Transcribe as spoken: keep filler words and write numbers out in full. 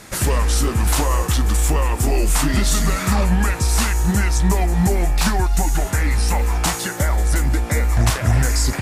five seven five to the five oh feet. This is that new mess sickness, no more cure. Throw your A's up, put your L's in the air.